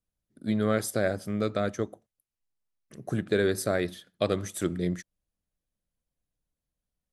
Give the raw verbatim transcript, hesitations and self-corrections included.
Üniversite hayatında daha çok kulüplere vesaire adamış durumdayım.